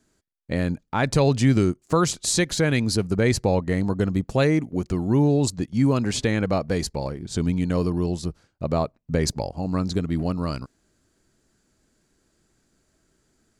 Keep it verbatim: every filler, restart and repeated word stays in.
And I told you the first six innings of the baseball game are going to be played with the rules that you understand about baseball, assuming you know the rules about baseball. Home run's going to be one run.